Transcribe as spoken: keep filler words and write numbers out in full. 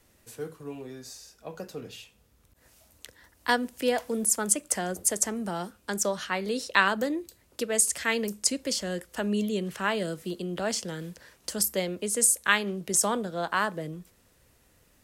Die Bevölkerung ist auch katholisch. Am vierundzwanzigsten September, also Heiligabend, gibt es keine typische Familienfeier wie in Deutschland. Trotzdem ist es ein besonderer Abend.